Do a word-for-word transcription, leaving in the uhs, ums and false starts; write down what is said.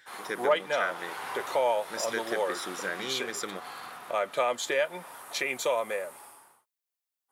right now to call on the Lord. I'm Tom Stanton, Chainsaw Man.